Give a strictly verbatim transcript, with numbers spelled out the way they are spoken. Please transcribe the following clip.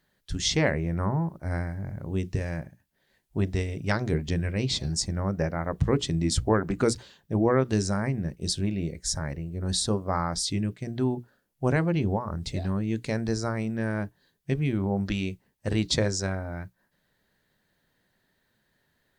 to share, you know, uh, with the with the younger generations, you know, that are approaching this world, because the world of design is really exciting. You know, it's so vast. You know, you can do whatever you want. You yeah. know, you can design. Uh, maybe you won't be rich as a